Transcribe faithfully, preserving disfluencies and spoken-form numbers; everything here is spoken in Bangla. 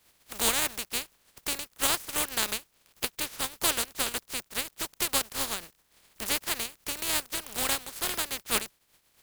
গোড়ার দিকে তিনি ক্রস রোড নামে একটি সংকলন চলচ্চিত্রে চুক্তিবদ্ধ হন, যেখানে তিনি একজন গোঁড়া মুসলমানের চরিত্রে